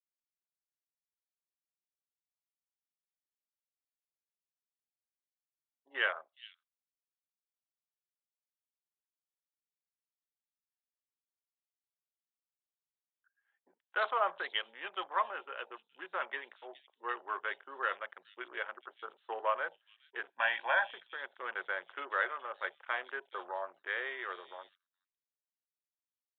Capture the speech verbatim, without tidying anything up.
Yeah. That's what I'm thinking. You know, the problem is uh, the reason I'm getting sold where, where Vancouver, I'm not completely one hundred percent sold on it. Is my last experience going to Vancouver. I don't know if I timed it the wrong day or the wrong